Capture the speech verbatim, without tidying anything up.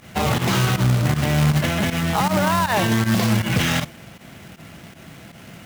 All right.